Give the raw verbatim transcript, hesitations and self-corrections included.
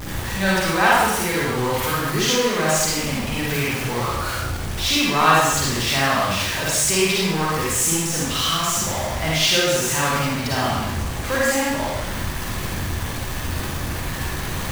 Known throughout the theater world for her visually arresting and innovative work, she rises to the challenge of staging work that seems impossible and shows us how it can be done. For example,